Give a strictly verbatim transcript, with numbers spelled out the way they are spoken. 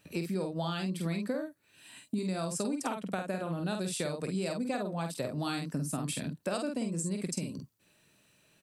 if you're a wine drinker. You know, so we talked about that on another show. But, yeah, we got to watch that wine consumption. The other thing is nicotine.